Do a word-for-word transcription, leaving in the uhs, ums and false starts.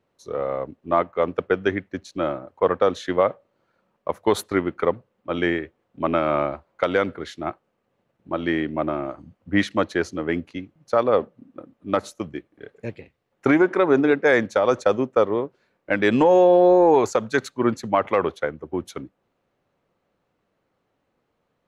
నాకు అంత పెద్ద హిట్ ఇచ్చిన కొరటాల శివ, అఫ్ కోర్స్ త్రివిక్రమ్, మళ్ళీ మన కళ్యాణ్ కృష్ణ, మళ్ళీ మన భీష్మ చేసిన వెంకీ చాలా నచ్చుతుంది. త్రివిక్రమ్ ఎందుకంటే ఆయన చాలా చదువుతారు అండ్ ఎన్నో సబ్జెక్ట్స్ గురించి మాట్లాడవచ్చు ఆయనతో కూర్చొని.